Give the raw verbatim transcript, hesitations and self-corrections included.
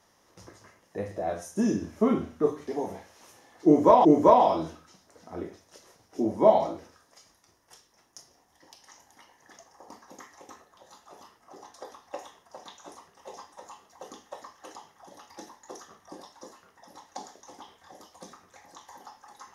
Detta är stilfull, duktig var vi. Oval, oval. Allé. Oval.